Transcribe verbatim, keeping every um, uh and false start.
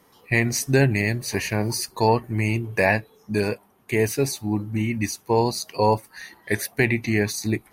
Hence the name "Sessions Court" meant that the cases would be disposed of expeditiously.